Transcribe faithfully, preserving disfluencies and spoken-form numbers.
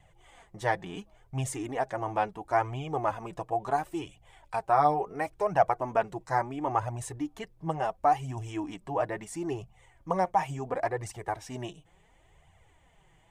Jadi, misi ini akan membantu kami memahami topografi, atau Nekton dapat membantu kami memahami sedikit mengapa hiu-hiu itu ada di sini, mengapa hiu berada di sekitar sini.